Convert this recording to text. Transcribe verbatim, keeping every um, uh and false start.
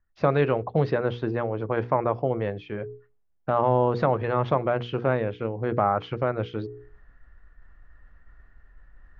像那种空闲的时间，我就会放到后面去。然后像我平常上班吃饭也是，我会把吃饭的时